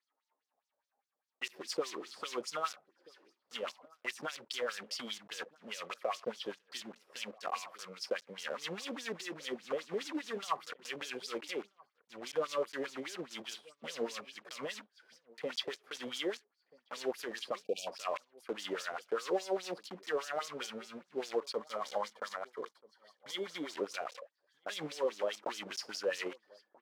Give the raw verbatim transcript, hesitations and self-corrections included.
So, so it's not, you know, it's not guaranteed that, you know, the Falcons just didn't think to offer him the second year. I mean, maybe they did, maybe, maybe they didn't offer it. Maybe they're just like, hey, we don't know if you're going to be good. We just, you know, we want you to come in, pinch hit for the year, and we'll figure something else out for the year after. Or we'll keep you around and we'll work something out long term afterwards. Maybe it was that way. I think more likely this is a,